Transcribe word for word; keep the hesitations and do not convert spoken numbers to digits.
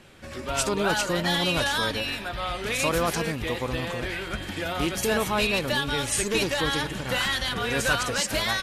人には聞こえないものが聞こえる。それは多分心の声。一定の範囲内の人間全て聞こえてくるから、うるさくて仕方ない。